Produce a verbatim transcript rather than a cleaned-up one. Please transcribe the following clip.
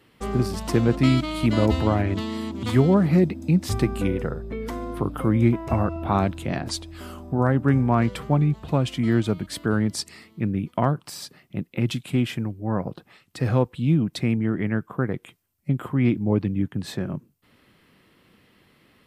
This is Timothy Chemo Bryan, your head instigator for Create Art Podcast, where I bring my twenty plus years of experience in the arts and education world to help you tame your inner critic and create more than you consume.